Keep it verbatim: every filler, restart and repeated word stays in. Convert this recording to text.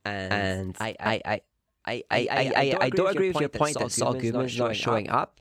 And, and I, I, I, I, I, I, I, I, I don't agree with your point that Saul Goodman's not showing up.